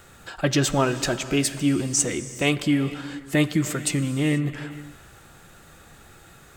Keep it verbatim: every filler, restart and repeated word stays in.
I just wanted to touch base with you and say thank you. Thank you for tuning in.